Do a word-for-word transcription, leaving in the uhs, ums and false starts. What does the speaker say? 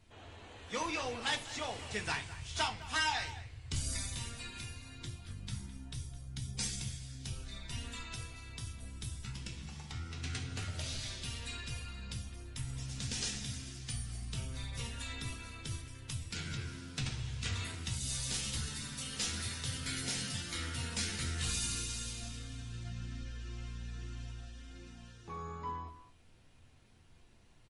悠悠 Live Show 现在上拍。